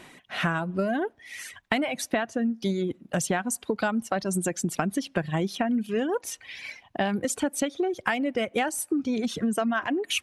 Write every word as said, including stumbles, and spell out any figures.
habe eine Expertin, die das Jahresprogramm zwanzig sechsundzwanzig bereichern wird. Ähm, ist tatsächlich eine der ersten, die ich im Sommer angesprochen